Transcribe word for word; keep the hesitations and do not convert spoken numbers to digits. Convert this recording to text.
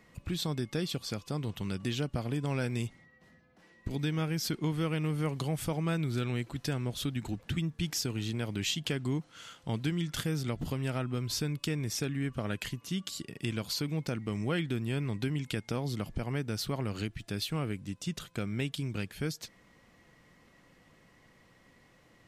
plus en détail sur certains dont on a déjà parlé dans l'année. Pour démarrer ce Over and Over grand format, nous allons écouter un morceau du groupe Twin Peaks originaire de Chicago. En deux mille treize, leur premier album Sunken est salué par la critique et leur second album Wild Onion en deux mille quatorze leur permet d'asseoir leur réputation avec des titres comme Making Breakfast